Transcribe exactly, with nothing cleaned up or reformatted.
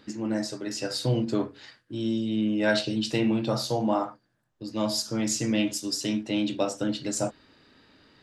né, sobre esse assunto e acho que a gente tem muito a somar os nossos conhecimentos. Você entende bastante dessa